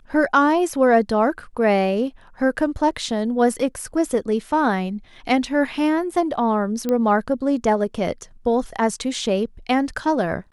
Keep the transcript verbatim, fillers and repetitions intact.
Her eyes were a dark gray, her complexion was exquisitely fine, and her hands and arms remarkably delicate, both as to shape and color.